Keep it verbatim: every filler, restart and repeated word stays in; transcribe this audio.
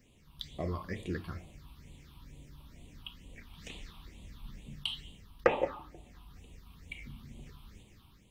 Aber das ist echt lecker.